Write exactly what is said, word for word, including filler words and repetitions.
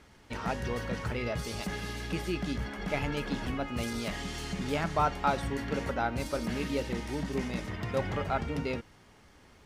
हाथ जोड़कर खड़े रहते हैं, किसी की कहने की हिम्मत नहीं है। यह बात आज सूत्रों पर मीडिया से रूबरू में डॉक्टर अर्जुन देव